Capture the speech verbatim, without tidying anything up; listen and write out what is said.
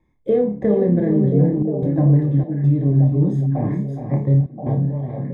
Eu tô lembrando que talvez me tire duas partes até